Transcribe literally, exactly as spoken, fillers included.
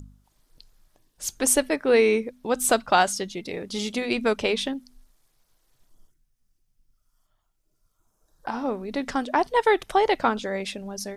Specifically, what subclass did you do? Did you do evocation? Oh, we did conjure. I've never played a conjuration wizard.